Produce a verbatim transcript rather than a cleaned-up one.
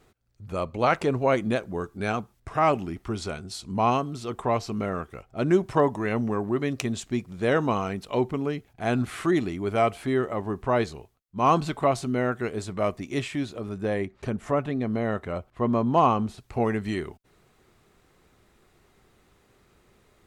The Black and White Network now proudly presents Moms Across America, a new program where women can speak their minds openly and freely without fear of reprisal. Moms Across America is about the issues of the day confronting America from a mom's point of view.